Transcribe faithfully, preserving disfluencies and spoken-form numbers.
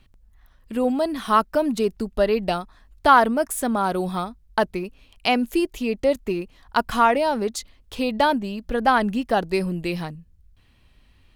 Roman ਹਾਕਮ ਜੇਤੂ ਪਰੇਡਾਂ, ਧਾਰਮਿਕ ਸਮਾਰੋਹਾਂ ਅਤੇ ਐਂਫੀਥੀਏਟਰ ਤੇ ਅਖਾੜਿਆਂ ਵਿੱਚ ਖੇਡਾਂ ਦੀ ਪ੍ਰਧਾਨਗੀ ਕਰਦੇ ਹੁੰਦੇ ਹਨ।